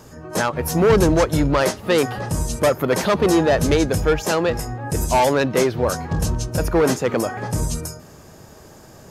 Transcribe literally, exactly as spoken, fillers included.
Now, it's more than what you might think, but for the company that made the first helmet, it's all in a day's work. Let's go in and take a look.